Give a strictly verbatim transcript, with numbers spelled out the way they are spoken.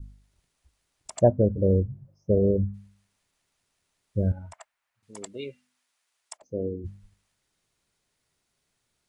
Definitely. So yeah, do this. So